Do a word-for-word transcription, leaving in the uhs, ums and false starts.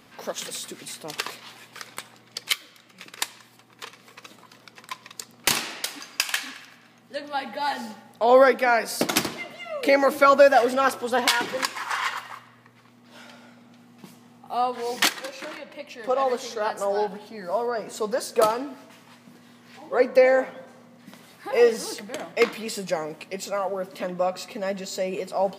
Crush this stupid stuff. Look at my gun. Alright, guys. Camera fell there. That was not supposed to happen. Uh, we'll, we'll show you a picture. Put all the shrapnel over here. Alright, so this gun, right there, is a piece of junk. It's not worth ten bucks. Can I just say it's all